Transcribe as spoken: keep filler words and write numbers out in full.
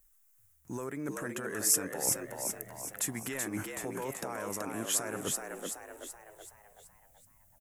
Loading the printer is simple. To begin, pull both dials on each side of the